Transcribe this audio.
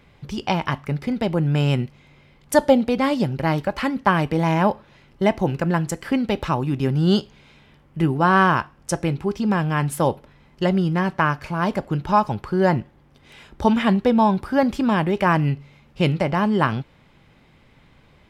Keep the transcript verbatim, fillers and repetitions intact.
ที่แออัดกันขึ้นไปบนเมนจะเป็นไปได้อย่างไรก็ท่านตายไปแล้วและผมกำลังจะขึ้นไปเผาอยู่เดี๋ยวนี้หรือว่าจะเป็นผู้ที่มางานศพและมีหน้าตาคล้ายกับคุณพ่อของเพื่อนผมหันไปมองเพื่อนที่มาด้วยกันเห็นแต่ด้านหลัง